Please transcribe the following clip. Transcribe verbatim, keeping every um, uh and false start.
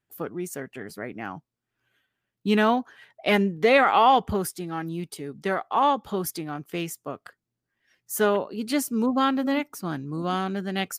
Bigfoot researchers right now, you know, and they're all posting on YouTube. They're all posting on Facebook. So you just move on to the next one, move on to the next